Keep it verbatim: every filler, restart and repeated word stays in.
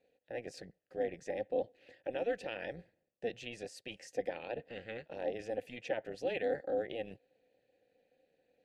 I think it's a great example. Another time that Jesus speaks to God mm-hmm. uh, is in a few chapters later, or in